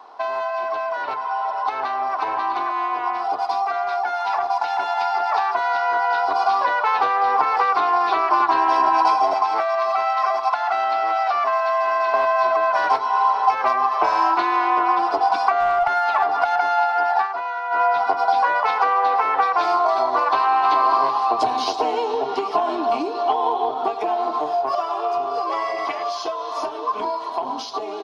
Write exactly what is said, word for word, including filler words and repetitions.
Stehen